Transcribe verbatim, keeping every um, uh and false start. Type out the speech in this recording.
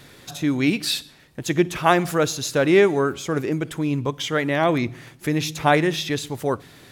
two weeks. It's a good time for us to study it. We're sort of in between books right now. We finished Titus just before